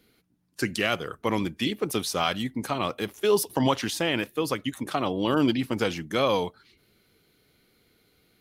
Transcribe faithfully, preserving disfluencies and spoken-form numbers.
together. But on the defensive side, you can kind of, it feels, from what you're saying, it feels like you can kind of learn the defense as you go.